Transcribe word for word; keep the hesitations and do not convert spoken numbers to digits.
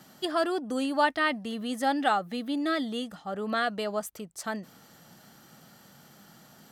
यिनीहरू दुईवटा डिभिजन र विभिन्न लिगहरूमा व्यवस्थित छन्।